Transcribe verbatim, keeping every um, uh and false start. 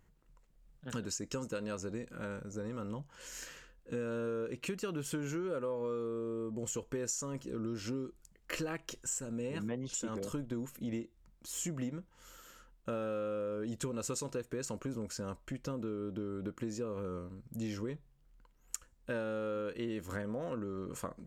mmh. de ces quinze dernières années, euh, années maintenant. Euh, et que dire de ce jeu? Alors, euh, bon, sur P S cinq, le jeu claque sa mère. Magnifique, c'est un ouais. truc de ouf. Il est sublime. Euh, il tourne à soixante F P S en plus, donc c'est un putain de, de, de plaisir euh, d'y jouer. Euh, et vraiment, le, enfin,